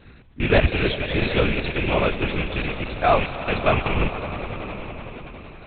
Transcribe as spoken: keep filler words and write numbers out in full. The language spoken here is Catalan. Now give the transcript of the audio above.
Diverses exposicions espanyoles dels mitjans digitals es van promoure.